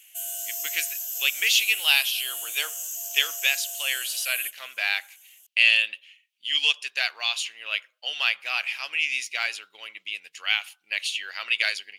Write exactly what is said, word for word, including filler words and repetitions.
because like Michigan last year, where their their best players decided to come back, and you looked at that roster and you're like, oh my God, how many of these guys are going to be in the draft next year? How many guys are going to